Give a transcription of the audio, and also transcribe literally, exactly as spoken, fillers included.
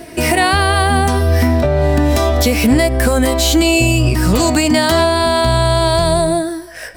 hrách, těch nekonečných hlubinách.